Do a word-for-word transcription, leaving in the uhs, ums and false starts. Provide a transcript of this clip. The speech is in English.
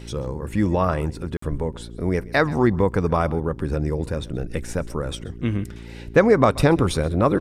so, or a few lines of different books. And we have every book of the Bible representing the Old Testament except for Esther. Mm-hmm. Then we have about ten percent, another